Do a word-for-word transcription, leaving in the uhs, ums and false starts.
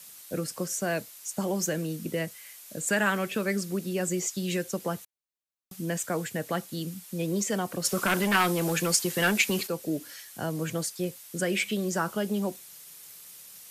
Rusko se stalo zemí, kde se ráno člověk zbudí a zjistí, že co platí, dneska už neplatí. Mění se naprosto kardinálně možnosti finančních toků, možnosti zajištění základního